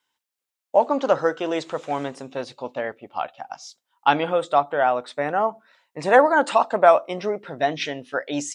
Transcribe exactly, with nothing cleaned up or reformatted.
Welcome to the Hercules Performance and Physical Therapy Podcast. I'm your host, Doctor Alex Fano, and today we're going to talk about injury prevention for A C